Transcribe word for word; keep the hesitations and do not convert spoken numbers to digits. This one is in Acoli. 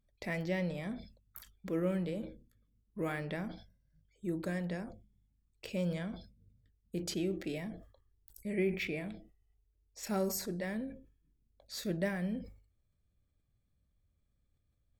Tanzania, Burundi, Rwanda, Uganda, Kenya, Ethiopia, Eritrea, South Sudan, Sudan,